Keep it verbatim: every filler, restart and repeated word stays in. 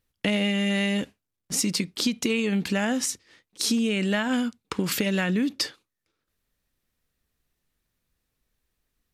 Et si tu quittais une place, qui est là pour faire la lutte?